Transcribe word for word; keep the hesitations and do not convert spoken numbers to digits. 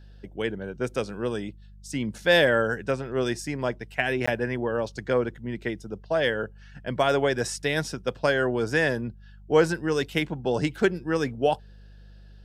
like, wait a minute, this doesn't really seem fair. It doesn't really seem like the caddy had anywhere else to go to communicate to the player. And by the way, the stance that the player was in wasn't really capable. He couldn't really walk